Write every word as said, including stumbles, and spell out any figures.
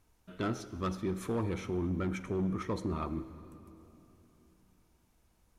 Das, was wir vorher schon beim Strom beschlossen haben.